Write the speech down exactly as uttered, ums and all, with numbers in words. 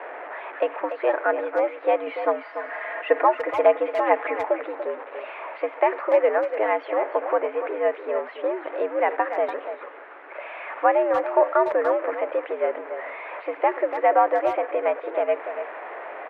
Et construire un business qui a du sens. Je pense que c'est la question la plus compliquée. J'espère trouver de l'inspiration au cours des épisodes qui vont suivre et vous la partager. Voilà une intro un peu longue pour cet épisode. J'espère que vous aborderez cette thématique avec